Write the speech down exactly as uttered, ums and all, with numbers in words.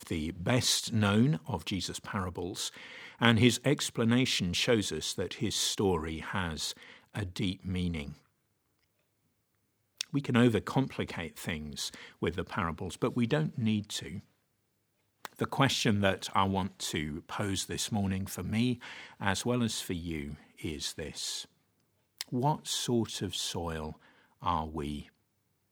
the best known of Jesus' parables, and his explanation shows us that his story has a deep meaning. We can overcomplicate things with the parables, but we don't need to. The question that I want to pose this morning for me, as well as for you, is this: what sort of soil are we?